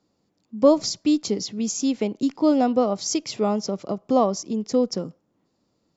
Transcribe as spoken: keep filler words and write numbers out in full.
both speeches received an equal number of six rounds of applause in total